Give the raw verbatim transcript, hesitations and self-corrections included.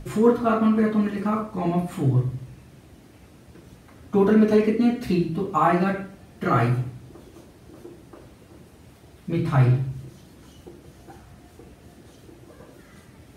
Fourth carbon पे तुमने लिखा कॉमा फोर, टोटल मिथाइल कितने हैं थ्री, तो आएगा ट्राई मिथाइल।